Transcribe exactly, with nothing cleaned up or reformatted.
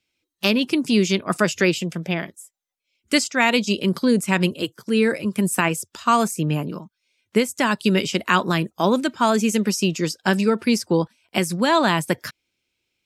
any confusion or frustration from parents. This strategy includes having a clear and concise policy manual. This document should outline all of the policies and procedures of your preschool, as well as the